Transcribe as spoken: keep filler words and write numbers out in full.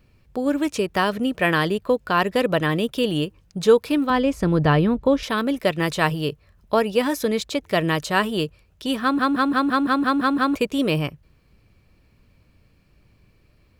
पूर्व चेतावनी प्रणाली को कारगर बनाने के लिए जोखिम वाले समुदायों को शामिल करना चाहिए और यह सुनिश्चित करना चाहिए कि हम हम हम हम हम हम हम हम हम स्थिति में हैं।